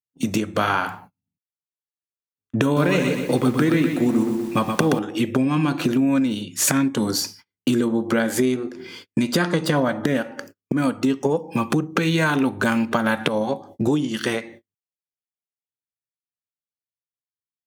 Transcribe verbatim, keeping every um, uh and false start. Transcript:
idye bar. Dore obebedo i gudu mapol i boma ma kilwongo ni Santos i lobo Brazil ni cake cawa adek me odiko ma pud pe yalo gang pa lato guyike.